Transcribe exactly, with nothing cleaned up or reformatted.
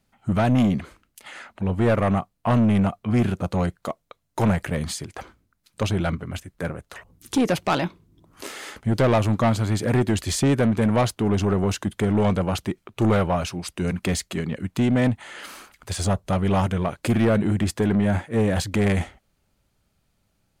Hyvä niin. Mulla on vieraana Anniina Virtatoikka Konecranesilta. Tosi lämpimästi tervetuloa. Kiitos paljon. Me jutellaan sun kanssa siis erityisesti siitä, miten vastuullisuuden voisi kytkeä luontevasti tulevaisuustyön keskiön ja ytimeen. Tässä saattaa vilahdella kirjainyhdistelmiä, E S G,